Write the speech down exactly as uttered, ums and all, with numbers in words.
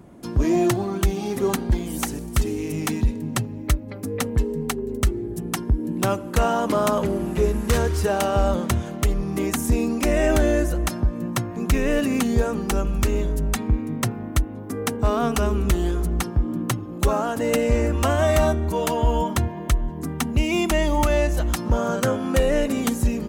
We will live on this city. Na kama ungeniacha mimi singeweza, ngeliangamia, angamia. Kwa neema yako nimeweza, maana umenizimu